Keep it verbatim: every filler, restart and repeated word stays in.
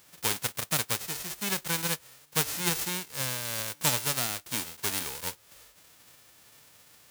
può interpretare qualsiasi stile, prendere qualsiasi eh, cosa da chiunque di loro.